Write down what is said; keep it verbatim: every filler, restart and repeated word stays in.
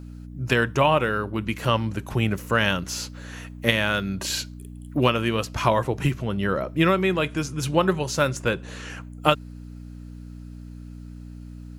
their daughter would become the Queen of France and one of the most powerful people in Europe. You know what I mean? Like this, this wonderful sense that uh,